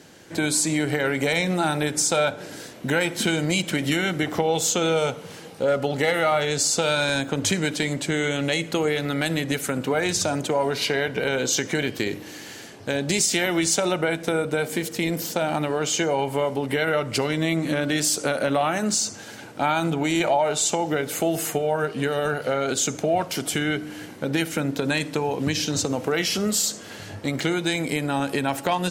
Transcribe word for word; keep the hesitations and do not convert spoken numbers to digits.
To see you here again, and it's uh, great to meet with you because uh, uh, Bulgaria is uh, contributing to NATO in many different ways and to our shared uh, security. Uh, this year we celebrate uh, the fifteenth anniversary of uh, Bulgaria joining uh, this uh, alliance, and we are so grateful for your uh, support to uh, different uh, NATO missions and operations, including in, uh, in Afghanistan.